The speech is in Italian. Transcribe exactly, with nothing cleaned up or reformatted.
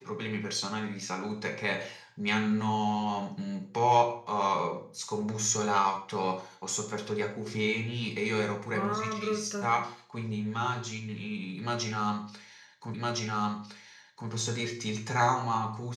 problemi personali di salute che mi hanno un po', uhm, scombussolato, ho sofferto di acufeni e io ero pure Ah, brutto. musicista, quindi immagini immagina co immagina, come posso dirti, il trauma